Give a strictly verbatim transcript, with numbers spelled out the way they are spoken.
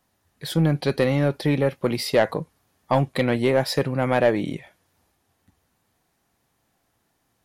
Es un entretenido thriller policíaco, aunque no llega a ser una maravilla.